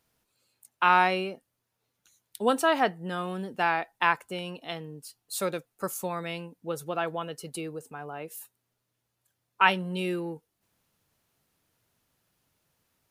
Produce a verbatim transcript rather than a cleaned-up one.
I, once I had known that acting and sort of performing was what I wanted to do with my life, I knew